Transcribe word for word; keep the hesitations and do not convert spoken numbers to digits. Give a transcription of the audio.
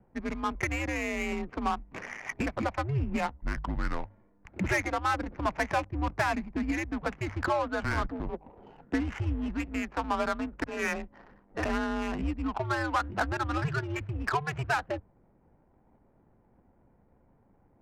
per mantenere, insomma, la, la famiglia. E come no? Sai che la madre, insomma, fa i salti mortali, ti toglierebbe qualsiasi cosa, certo. Insomma, tu, per i figli, quindi, insomma, veramente, eh, io dico come, almeno me lo dicono i miei figli, come ti fate?